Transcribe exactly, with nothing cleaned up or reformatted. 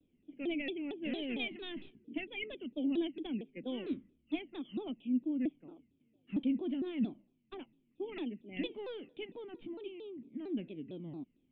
お願いします。よろしくお願いします。林さん、今ちょっとお話したんですけど、うん、林さん、歯は健康ですか？歯健康じゃないの。あら、そうなんですね。健康、健康なつもりなんだけれども。